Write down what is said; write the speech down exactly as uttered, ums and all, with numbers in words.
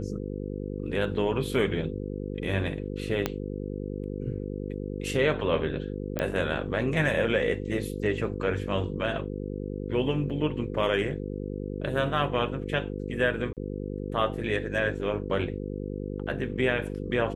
Ya doğru söylüyorsun. Yani şey şey yapılabilir. Mesela ben gene öyle etliye sütlüye çok karışmazdım. Ben yolum bulurdum parayı. Mesela ne yapardım? Çat giderdim, tatil yeri neresi var? Bali. Hadi bir hafta, bir hafta